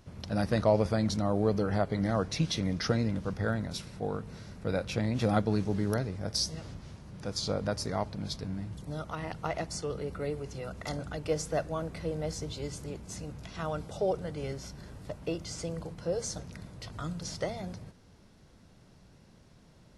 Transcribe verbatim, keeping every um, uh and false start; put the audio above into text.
And I think all the things in our world that are happening now are teaching and training and preparing us for, for that change, and I believe we'll be ready. That's, yep. that's, uh, that's the optimist in me. No, I, I absolutely agree with you. And I guess that one key message is the, how important it is for each single person to understand